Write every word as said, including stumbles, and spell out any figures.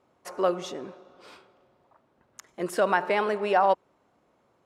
explosion. And so my family, we all